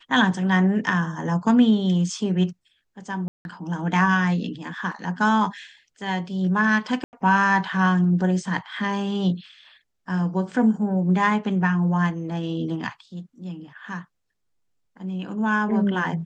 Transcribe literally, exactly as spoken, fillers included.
แล้วหลังจากนั้นอ่าเราก็มีชีวิตประจำวันของเราได้อย่างเงี้ยค่ะแล้วก็จะดีมากถ้าเกิดว่าทางบริษัทให้เอ่อ work from home ได้เป็นบางวันในหนึ่งอาทิตย์อย่างเงี้ยค่ะอันนี้อ้นว่า อื work life ม